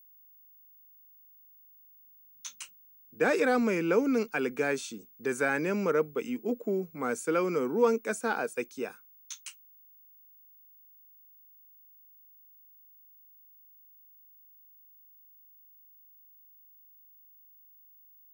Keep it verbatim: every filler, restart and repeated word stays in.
Da'ira mai launin algashi da zanen murabba'i uku masu launin ruwan ƙasa a tsakiya.